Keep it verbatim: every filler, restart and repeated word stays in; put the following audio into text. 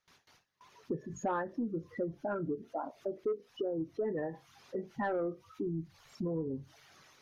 The society was co-founded by Edward J. Jenner and Harold E. Smalley.